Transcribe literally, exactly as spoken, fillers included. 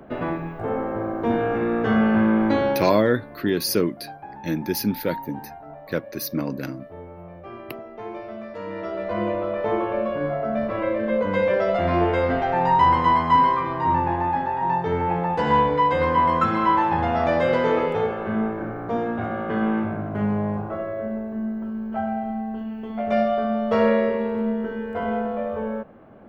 Tar, creosote, and disinfectant kept the smell down.